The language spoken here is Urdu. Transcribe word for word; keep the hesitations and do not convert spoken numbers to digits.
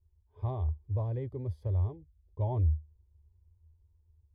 ہاں وعلیکم السلام، کون؟